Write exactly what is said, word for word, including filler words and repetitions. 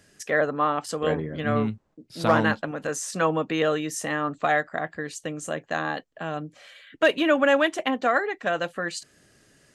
scare them off. So we'll, you know, mm-hmm. run at them with a snowmobile, use sound, firecrackers, things like that. Um, but, you know, when I went to Antarctica the first